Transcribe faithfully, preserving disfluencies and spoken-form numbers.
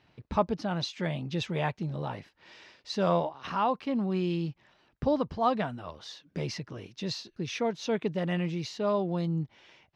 like puppets on a string, just reacting to life. So how can we pull the plug on those, basically? Just short circuit that energy so when